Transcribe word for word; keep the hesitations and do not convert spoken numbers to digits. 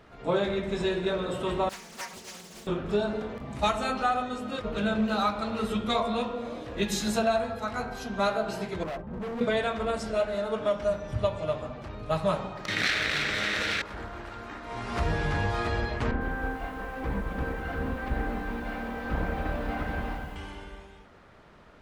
Voyaga yetkazadigan ustozlar turibdi. Farzandlarimizni bilimli, aqlli, zukko qilib yetishtirsalari faqat shu va'da bizniki bo'ladi. Bayram bilan sizlarni yana bir marta qutlab qolaman. Rahmat.